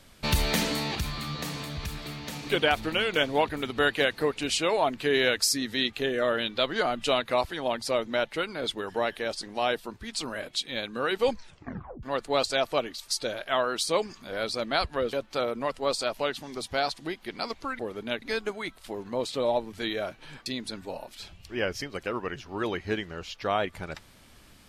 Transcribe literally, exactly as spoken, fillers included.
Good afternoon and welcome to the Bearcat Coaches Show on K X C V K R N W. I'm John Coffey alongside with Matt Tritton as we're broadcasting live from Pizza Ranch in Maryville. Northwest Athletics hour or so. As uh, Matt was at uh, Northwest Athletics from this past week, another pretty for the next good week for most of all of the uh, teams involved. Yeah, it seems like everybody's really hitting their stride kind of